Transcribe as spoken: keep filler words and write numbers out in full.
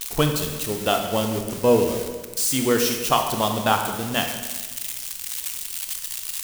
Quentin killed that one with the bolo. See where she chopped him on the back of the neck.